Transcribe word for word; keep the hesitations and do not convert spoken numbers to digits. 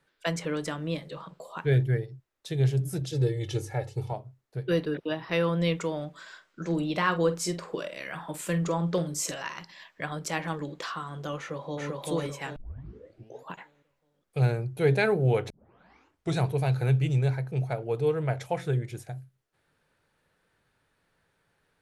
番茄肉酱面就很快。对对，这个是自制的预制菜，挺好的。对，对对对，还有那种卤一大锅鸡腿，然后分装冻起来，然后加上卤汤，到时候做一下，很快。嗯，对，但是我不想做饭，可能比你那还更快。我都是买超市的预制菜。